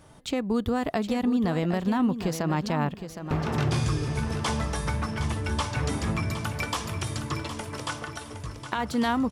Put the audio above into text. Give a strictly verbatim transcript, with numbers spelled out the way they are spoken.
છે બુધવાર અગિયારમી નવેમ્બરના મુખ્ય સમાચાર. આજના